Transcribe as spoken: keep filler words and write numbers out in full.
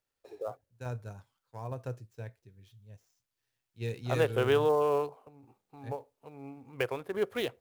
Da. Da, da. Hvala tatica Activision, yes. Je, jer... A ne, to je bilo... Mo... E? Battle dot net je bio prije.